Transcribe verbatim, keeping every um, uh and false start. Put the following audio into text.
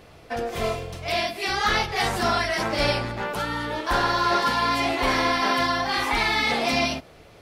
If you like that sort of thing,